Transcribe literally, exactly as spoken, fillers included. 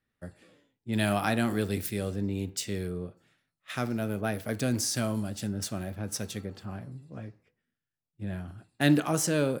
You know, I don't really feel the need to have another life. I've done so much in this one. I've had such a good time. Like, you know, and also